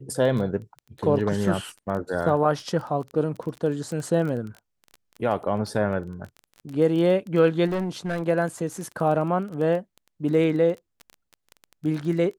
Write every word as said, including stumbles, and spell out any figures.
sevmedim. İkinci beni Korkusuz yansıtmaz ya. savaşçı halkların kurtarıcısını sevmedin mi? Yok, onu sevmedim ben. Geriye gölgelerin içinden gelen sessiz kahraman ve bileğiyle bilgili